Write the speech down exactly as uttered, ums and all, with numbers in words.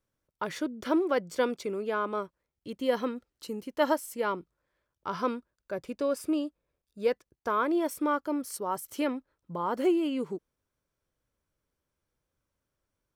अशुद्धं वज्रं चिनुयाम इति अहं चिन्तितः स्याम्। अहं कथितोऽस्मि यत् तानि अस्माकं स्वास्थ्यं बाधयेयुः।